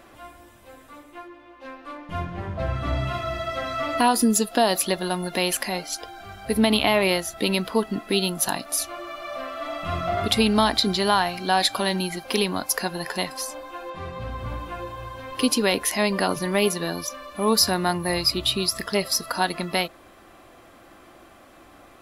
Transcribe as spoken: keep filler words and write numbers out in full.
Thousands of birds live along the bay's coast, with many areas being important breeding sites. Between March and July, large colonies of guillemots cover the cliffs. Kittiwakes, herring gulls and razorbills are also among those who choose the cliffs of Cardigan Bay.